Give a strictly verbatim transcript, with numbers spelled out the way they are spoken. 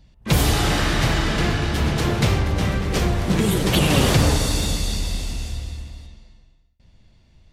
B K.